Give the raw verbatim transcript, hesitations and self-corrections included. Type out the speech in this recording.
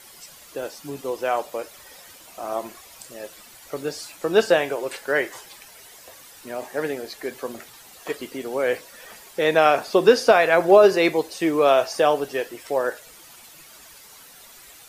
uh, smooth those out. But um, yeah, from this from this angle, it looks great. You know, everything looks good from fifty feet away. And uh, so this side, I was able to uh, salvage it before